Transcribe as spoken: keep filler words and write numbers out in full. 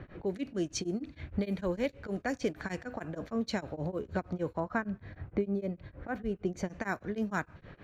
Covid mười chín nên hầu hết công tác triển khai các hoạt động phong trào của hội gặp nhiều khó khăn. Tuy nhiên, phát huy tính sáng tạo, linh hoạt,